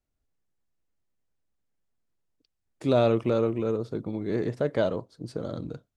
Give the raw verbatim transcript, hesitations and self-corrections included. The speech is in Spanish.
Claro, claro, claro. O sea, como que está caro, sinceramente.